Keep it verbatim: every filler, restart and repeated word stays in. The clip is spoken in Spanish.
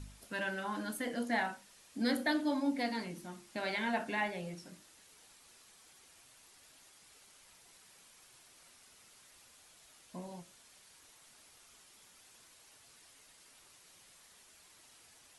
Pero no, no sé, o sea, no es tan común que hagan eso, que vayan a la playa y eso. Oh,